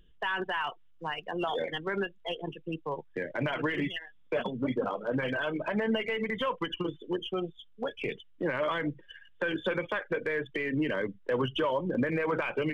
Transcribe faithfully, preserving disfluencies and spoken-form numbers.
stands out like a lot yeah. in a room of eight hundred people. Yeah, and that really settled me down. And then um, and then they gave me the job, which was which was wicked. You know, I'm so so the fact that there's been, you know, there was John and then there was Adam,